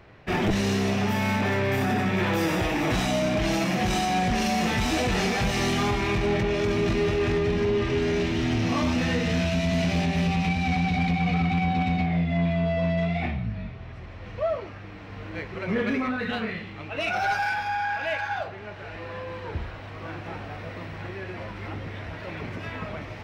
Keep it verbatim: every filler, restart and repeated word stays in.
Balik. Balik.